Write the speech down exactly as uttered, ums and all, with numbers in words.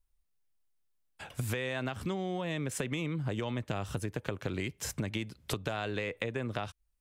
ואנחנו מסיימים היום את החזית הכלכלית. נגיד תודה לעדן רך